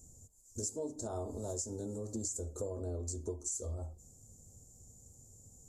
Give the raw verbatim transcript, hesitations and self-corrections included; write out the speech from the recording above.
The small town lies in the northeastern corner of the Buksoa.